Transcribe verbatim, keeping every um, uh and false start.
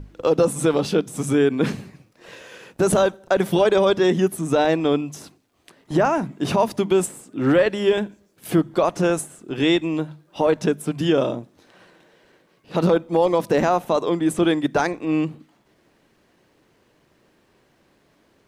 Und das ist immer schön zu sehen. Deshalb eine Freude, heute hier zu sein. Und ja, ich hoffe, du bist ready für Gottes Reden heute zu dir. Ich hatte heute Morgen auf der Herfahrt irgendwie so den Gedanken,